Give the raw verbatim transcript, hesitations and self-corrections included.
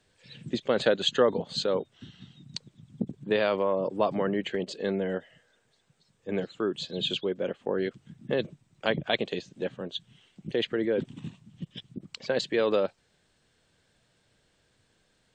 these plants had to struggle. So they have a lot more nutrients in their in their fruits, and it's just way better for you. And it, I, I can taste the difference. It tastes pretty good. It's nice to be able to